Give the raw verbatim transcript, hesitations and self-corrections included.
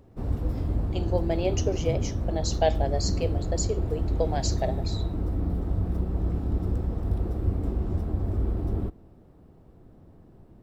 L'inconvenient sorgeix quan es parla d'esquemes de circuit o màscares.